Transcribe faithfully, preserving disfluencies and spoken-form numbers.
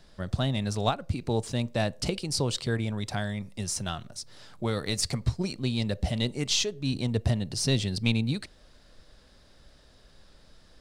planning is a lot of people think that taking Social Security and retiring is synonymous, where it's completely independent. It should be independent decisions, meaning you